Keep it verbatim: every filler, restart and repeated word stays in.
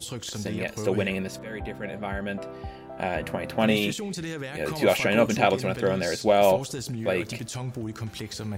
Så yeah, still winning in this very different environment uh, in twenty twenty. You know, the two Australian Open titles want to throw in there as well. Like,